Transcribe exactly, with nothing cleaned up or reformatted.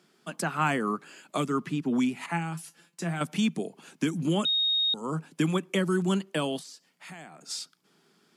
want to hire other people. We have to have people that want more than what everyone else has.